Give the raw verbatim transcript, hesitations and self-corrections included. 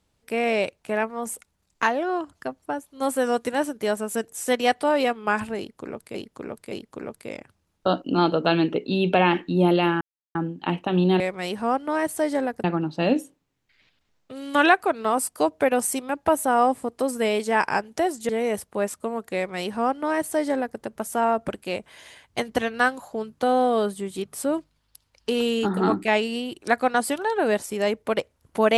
que, que éramos algo capaz. No sé, no tiene sentido. O sea, se- sería todavía más ridículo que ridículo que ridículo que, To- No, totalmente. Y para, y a la, a esta mina, que me dijo, "Oh, no, esa ya la... ¿la conoces? No la conozco, pero sí me ha pasado fotos de ella antes, yo y después como que me dijo, "Oh, no, es ella la que te pasaba porque entrenan juntos Jiu-Jitsu y como Ajá. que ahí la conocí en la universidad y por, por